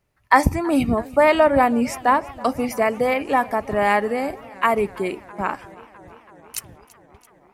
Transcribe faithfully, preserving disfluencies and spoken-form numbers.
Asimismo fue el organista oficial de la catedral de Arequipa.